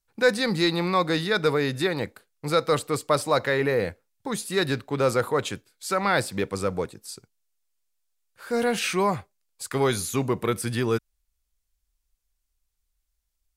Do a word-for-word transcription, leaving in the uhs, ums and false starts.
Дадим ей немного едова и денег за то, что спасла Кайлея. Пусть едет, куда захочет, сама о себе позаботится». «Хорошо», — сквозь зубы процедила